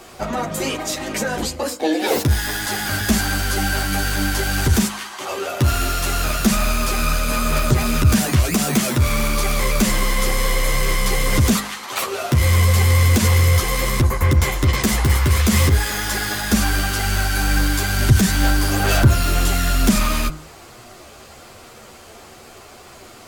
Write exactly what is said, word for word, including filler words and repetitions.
My bitch, cause I'm supposed to live.